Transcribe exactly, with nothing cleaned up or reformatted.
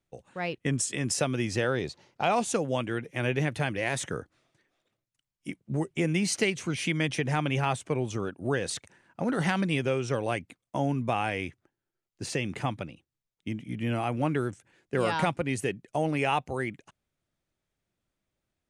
right in in some of these areas. I also wondered, and I didn't have time to ask her, in these states where she mentioned how many hospitals are at risk, I wonder how many of those are like owned by the same company. You, you know, I wonder if there yeah. are companies that only operate